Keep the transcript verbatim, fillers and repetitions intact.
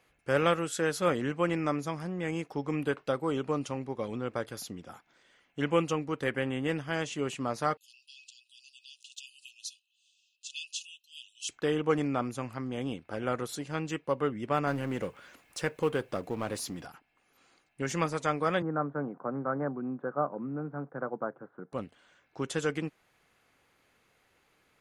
벨라루스에서 일본인 남성 한 명이 구금됐다고 일본 정부가 오늘 밝혔습니다. 일본 정부 대변인인 하야시 요시마사 오십 대 일본인 남성 한 명이 벨라루스 현지법을 위반한 혐의로 체포됐다고 말했습니다. 요시마사 장관은 이 남성이 건강에 문제가 없는 상태라고 밝혔을 뿐 구체적인